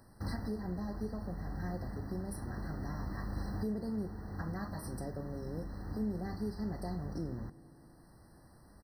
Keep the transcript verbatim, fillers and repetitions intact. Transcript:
ถ้าพี่ทำได้พี่ก็คงทำให้แต่คือพี่ไม่สามารถทำได้ค่ะพี่ไม่ได้มีอำนาจตัดสินใจตรงนี้พี่มีหน้าที่แค่มาแจ้งน้องอิง